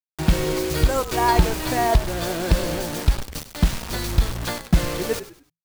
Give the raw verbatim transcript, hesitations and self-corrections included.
Float like a feather.